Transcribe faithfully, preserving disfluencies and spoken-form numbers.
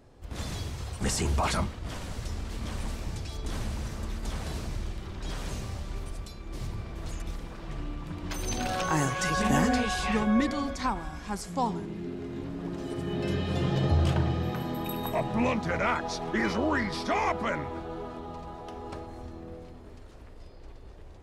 Missing bottom. I'll take that. Your middle tower has fallen. A blunted axe is resharpened!